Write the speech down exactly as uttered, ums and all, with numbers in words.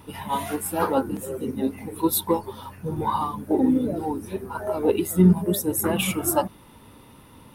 Intanga zabaga zigenewe kuvuzwa mu muhango uyu n'uyu hakaba iz'impuruza zashozaga